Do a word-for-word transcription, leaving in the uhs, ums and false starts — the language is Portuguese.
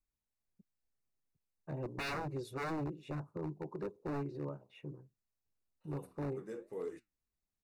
É, o Bom Visões já foi um pouco depois, eu acho, né? Não Um pouco foi? depois.